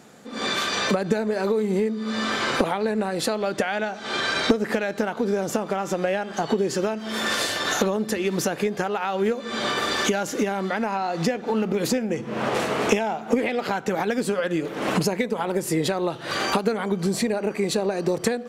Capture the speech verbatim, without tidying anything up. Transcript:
maadaama ay agoon yihiin waxaan leenahay insha Allah ta'ala dad kale tan ku diidan kala sameeyaan ku diisadaan agoonta iyo masaakiinta la caawiyo yaa macnaha jeebka un la buuxsanay yaa wixii la qaatay waxa laga soo celiyo masaakiinta waxa laga siiyay insha Allah haddana waxaan guddoonsiinaa dharka insha Allah ay doorteen